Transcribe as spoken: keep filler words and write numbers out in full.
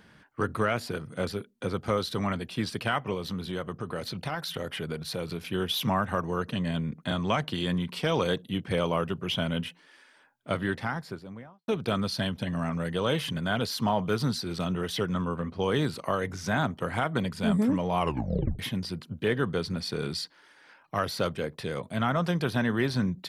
regressive, as a, as opposed to one of the keys to capitalism is you have a progressive tax structure that says if you're smart, hardworking, and, and lucky and you kill it, you pay a larger percentage of your taxes. And we also have done the same thing around regulation, and that is small businesses under a certain number of employees are exempt or have been exempt mm-hmm. from a lot of regulations that bigger businesses are subject to. And I don't think there's any reason